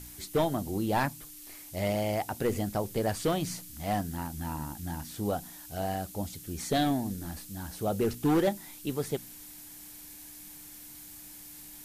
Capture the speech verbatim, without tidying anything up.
estômago, o hiato, é, apresenta alterações, né, na, na, na sua uh, constituição, na, na sua abertura, e você